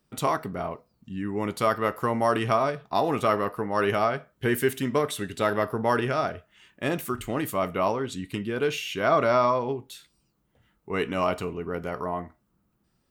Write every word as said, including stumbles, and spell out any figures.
talk about. You want to talk about Cromartie High? I want to talk about Cromartie High. Pay fifteen bucks, we could talk about Cromartie High. And for twenty-five dollars, you can get a shout out. Wait, no, I totally read that wrong.